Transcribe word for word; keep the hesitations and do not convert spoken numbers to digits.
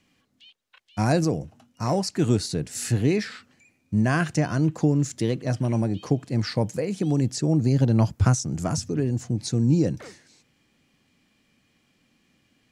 Also, ausgerüstet, frisch, nach der Ankunft direkt erstmal nochmal geguckt im Shop, welche Munition wäre denn noch passend? Was würde denn funktionieren?